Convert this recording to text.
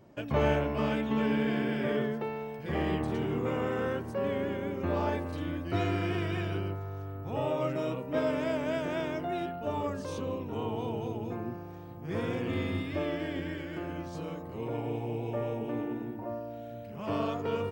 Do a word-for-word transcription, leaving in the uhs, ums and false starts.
And man might live, came to earth, new life to give. Born of Mary, born so low, many years ago. God the